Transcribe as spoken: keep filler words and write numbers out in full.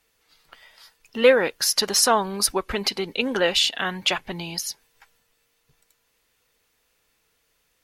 Lyrics to the songs were printed in English and Japanese.